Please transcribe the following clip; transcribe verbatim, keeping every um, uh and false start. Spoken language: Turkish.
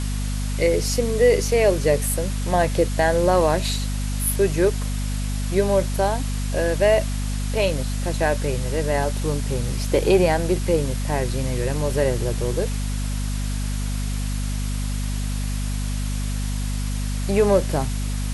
Ee, şimdi şey alacaksın marketten lavaş, sucuk, yumurta e, ve peynir, kaşar peyniri veya tulum peyniri. İşte eriyen bir peynir tercihine göre mozzarella da olur. Yumurta.